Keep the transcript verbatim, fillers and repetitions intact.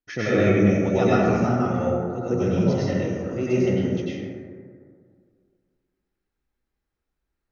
是位于美国亚利桑那州科克尼诺县的一个非建制地区。